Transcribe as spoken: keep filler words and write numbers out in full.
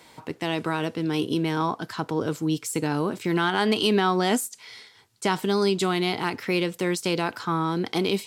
topic that I brought up in my email a couple of weeks ago. If you're not on the email list, definitely join it at creative thursday dot com. And if